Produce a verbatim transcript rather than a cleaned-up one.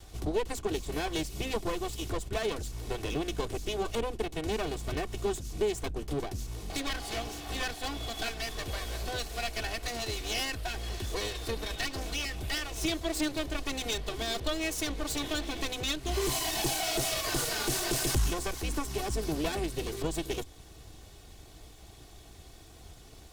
juguetes coleccionables, videojuegos y cosplayers, donde el único objetivo era entretener a los fanáticos de esta cultura. Diversión, diversión totalmente, pues esto es para que la gente se divierta, eh, se entretenga un día entero. cien por ciento entretenimiento, Megaton es cien por ciento entretenimiento. Los artistas que hacen doblajes de las voces de los